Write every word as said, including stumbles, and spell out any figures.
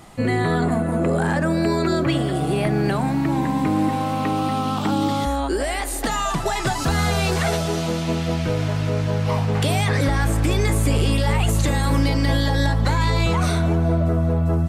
Now I don't wanna be here no more. Let's start with a bang. Get lost in the city lights, drown in the lullaby.